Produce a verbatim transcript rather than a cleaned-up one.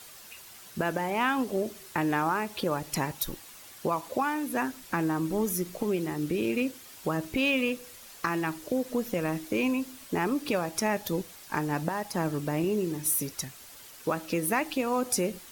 Baba yangu ana wake watatu. Wa kwanza ana mbuzi kumi na mbili, wa pili ana kuku thelathini na mke wa tatu ana bata arobaini na sita. Wake zake wote